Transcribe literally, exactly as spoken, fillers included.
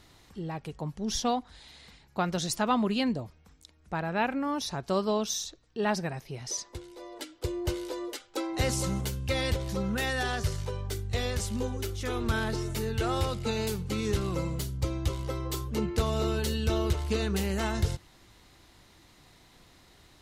la que compuso cuando se estaba muriendo, para darnos a todos las gracias. Eso que tú me das es mucho más de lo que pido. Todo lo que me das